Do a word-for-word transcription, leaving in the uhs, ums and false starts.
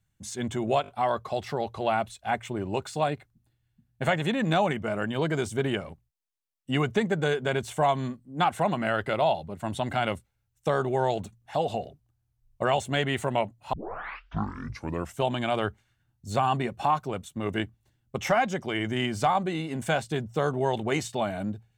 into what our cultural collapse actually looks like. In fact, if you didn't know any better and you look at this video, you would think that the, that it's from, not from America at all, but from some kind of third world hellhole. Or else maybe from a where they're filming another zombie apocalypse movie. But tragically, the zombie-infested third world wasteland